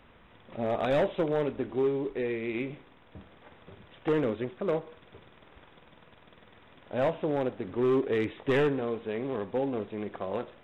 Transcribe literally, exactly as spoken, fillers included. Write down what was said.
Uh, I also wanted to glue a stair nosing. Hello. I also wanted to glue a stair nosing, or a bull nosing they call it,